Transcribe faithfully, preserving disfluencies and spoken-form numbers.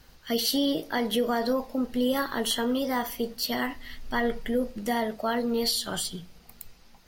Així, el jugador complia el somni de fitxar pel club del qual n'és soci.